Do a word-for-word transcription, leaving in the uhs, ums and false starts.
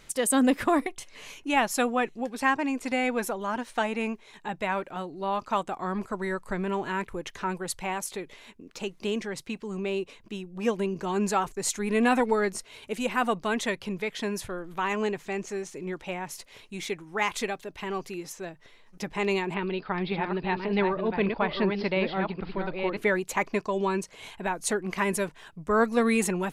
justice on the court. Yeah, so what, what was happening today was a lot of fighting about a law called the Armed Career Criminal Act, which Congress passed to take dangerous people who may be wielding guns off the street. In other words, if you have a bunch of convictions for violent offenses in your past, you should ratchet up the penalties uh, depending on how many crimes you have in the past. And there were open questions today argued before the court, very technical ones about certain kinds of burglaries and weapons.